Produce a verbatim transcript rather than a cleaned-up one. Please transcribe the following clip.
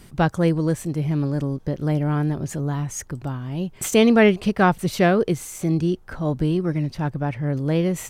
Buckley, we'll listen to him a little bit later on. That was The Last Goodbye. Standing by to kick off the show is Cindy Colby. We're going to talk about her latest